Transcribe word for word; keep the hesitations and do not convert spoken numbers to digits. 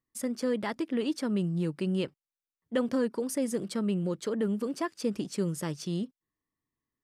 sân chơi đã tích lũy cho mình nhiều kinh nghiệm, đồng thời cũng xây dựng cho mình một chỗ đứng vững chắc trên thị trường giải trí.